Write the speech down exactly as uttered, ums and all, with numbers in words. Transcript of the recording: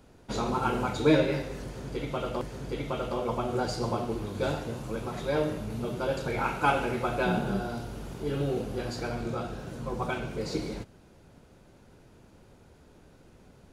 Samaan Maxwell ya. Jadi pada tahun jadi pada tahun delapan belas delapan puluh tiga ya, oleh Maxwell kita lihat sebagai akar daripada uh, ilmu yang sekarang juga merupakan basic ya.